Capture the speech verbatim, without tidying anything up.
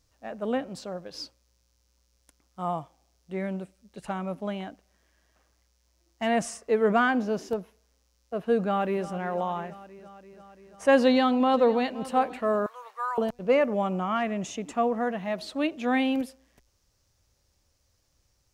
at the Lenten service uh, during the, the time of Lent. And it's, it reminds us of, of who God is in our life. It says a young mother went and tucked her little girl into bed one night, and she told her to have sweet dreams